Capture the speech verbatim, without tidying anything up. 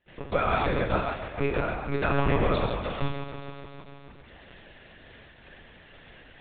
Mitä